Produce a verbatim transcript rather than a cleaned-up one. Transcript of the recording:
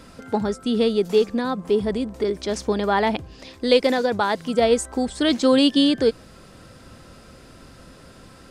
पहुंचती है, ये देखना बेहद ही दिलचस्प होने वाला है। लेकिन अगर बात की जाए इस खूबसूरत जोड़ी की तो